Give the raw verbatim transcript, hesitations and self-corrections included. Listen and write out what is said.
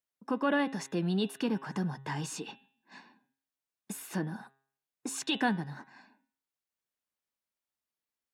心得として身につけることも大事。その指揮官殿、